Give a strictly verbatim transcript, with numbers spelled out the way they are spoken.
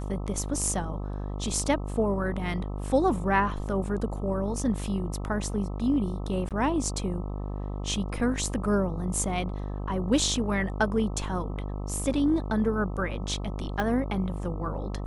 fact that this was so, she stepped forward and, full of wrath over the quarrels and feuds Parsley's beauty gave rise to, she cursed the girl and said, "I wish you were an ugly toad, sitting under a bridge at the other end of the world."